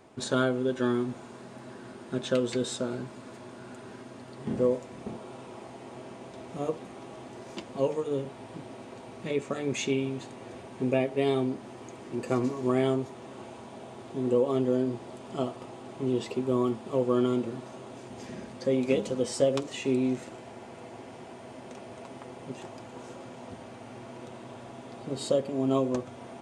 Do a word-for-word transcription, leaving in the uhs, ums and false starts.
side of the drum. I chose this side. Go up over the A-frame sheaves and back down and come around and go under and up. And you just keep going over and under until you get to the seventh sheave. The second one over.